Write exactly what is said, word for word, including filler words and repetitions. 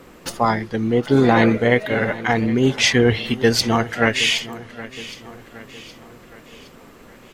Identify the middle linebacker and make sure he does not rush.